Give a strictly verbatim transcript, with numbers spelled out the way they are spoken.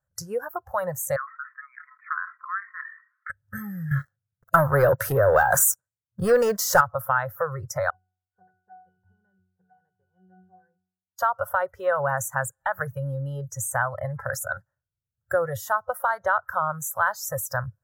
Do you have a point of sale system you can trust, or is it a real P O S? You need Shopify for retail. Shopify P O S has everything you need to sell in person. Go to shopify.com slash system